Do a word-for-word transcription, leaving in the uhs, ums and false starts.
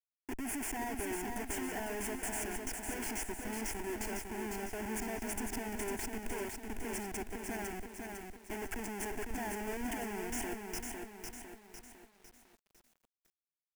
This is Saturday, the two hours exercise, graciously permitting which are permitted by His Majesty's Lords and Lords of the prisons of the town, and the prisons of the town are enjoying themselves.